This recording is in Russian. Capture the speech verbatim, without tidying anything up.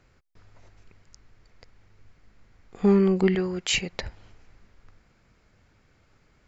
он глючит